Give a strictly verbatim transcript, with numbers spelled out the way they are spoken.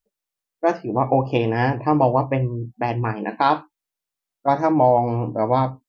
ก็ถือว่าโอเคนะถ้ามองว่าเป็นแบรนด์ใหม่นะครับก็ถ้ามองแบบว่า